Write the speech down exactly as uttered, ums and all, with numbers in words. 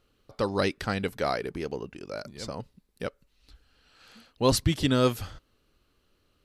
the right kind of guy to be able to do that. Yep. So, yep. Well, speaking of